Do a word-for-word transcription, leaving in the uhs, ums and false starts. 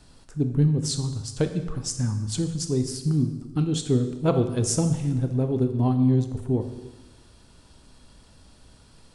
to the brim with sawdust, tightly pressed down. The surface lay smooth, undisturbed, leveled as some hand had leveled it long years before.